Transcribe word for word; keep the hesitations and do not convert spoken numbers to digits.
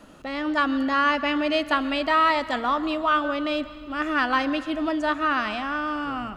แป้งจำได้แป้งไม่ได้จำไม่ได้แต่รอบนี้วางไว้ในมหาลัยไม่คิดว่ามันจะหายอ่ะ